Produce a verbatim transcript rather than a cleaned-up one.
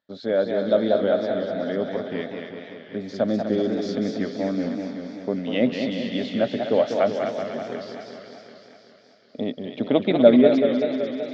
O sea, yo en la vida real salió como Leo porque precisamente él se metió con, con mi ex y, y eso me afectó bastante. Porque, pues, eh, yo creo que en la vida